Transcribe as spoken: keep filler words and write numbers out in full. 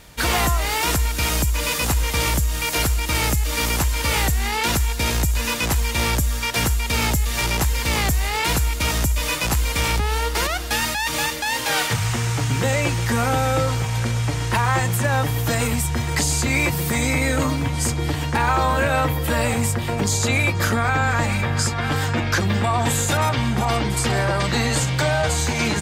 Makeup hides her face, 'cause she feels out of place, and she cries. Come on, someone tell this girl she's